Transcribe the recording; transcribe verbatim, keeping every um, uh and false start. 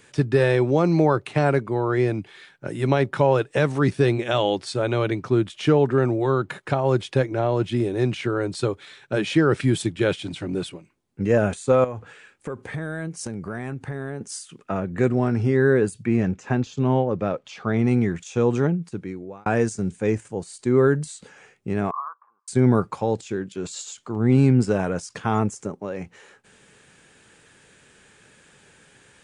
today, one more category, and uh, you might call it everything else. I know it includes children, work, college technology, and insurance. So uh, share a few suggestions from this one. Yeah, so for parents and grandparents, a good one here is be intentional about training your children to be wise and faithful stewards. You know, our consumer culture just screams at us constantly